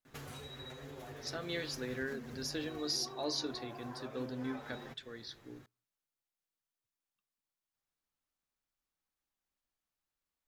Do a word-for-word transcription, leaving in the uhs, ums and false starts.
Some years later, the decision was also taken to build a new preparatory school.